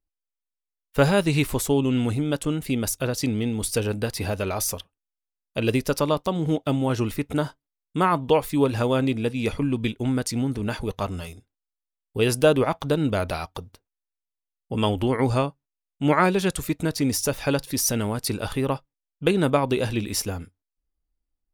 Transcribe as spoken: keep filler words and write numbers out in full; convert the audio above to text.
فهذه فصول مهمة في مسألة من مستجدات هذا العصر الذي تتلاطمه أمواج الفتنة مع الضعف والهوان الذي يحل بالأمة منذ نحو قرنين ويزداد عقدا بعد عقد، وموضوعها معالجة فتنة استفحلت في السنوات الأخيرة بين بعض أهل الإسلام،